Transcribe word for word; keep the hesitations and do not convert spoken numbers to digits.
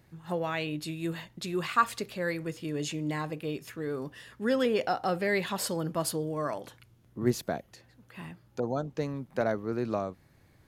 Hawaii do you do you have to carry with you as you navigate through really a, a very hustle and bustle world? Respect. Okay. The one thing that I really love